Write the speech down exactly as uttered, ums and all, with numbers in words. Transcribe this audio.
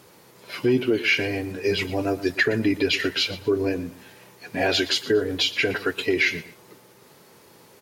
Friedrichshain is one of the trendy districts of Berlin and has experienced gentrification.